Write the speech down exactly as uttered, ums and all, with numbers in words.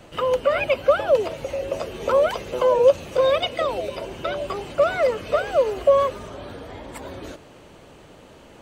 Oh, gotta go. Oh, oh, gotta go. Oh, gotta go.